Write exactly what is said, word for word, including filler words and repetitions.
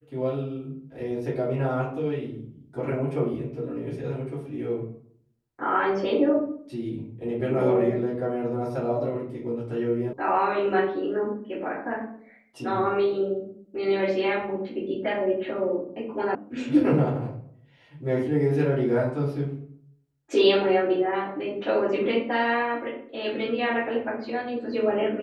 que igual eh, se camina harto y corre mucho viento en la universidad, hace mucho frío. Ah, ¿en serio? Sí, en invierno es Oh, horrible caminar de una sala a otra porque cuando está lloviendo. ah, me imagino, qué pasa. Sí. No, mi, mi universidad es muy chiquitita, de hecho, es como una... Me imagino que debe ser obligada entonces. Sí, es muy abrigada. De hecho, siempre está pre- eh, prendida la calefacción y entonces igual es